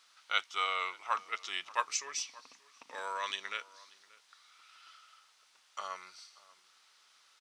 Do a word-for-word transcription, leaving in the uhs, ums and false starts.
at the hard at the department stores or on the internet. Um,